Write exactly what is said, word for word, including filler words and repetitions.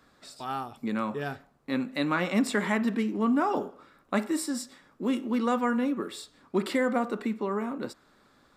Wow. You know? Yeah. And and my answer had to be, well, no. Like this is, we, we love our neighbors. We care about the people around us.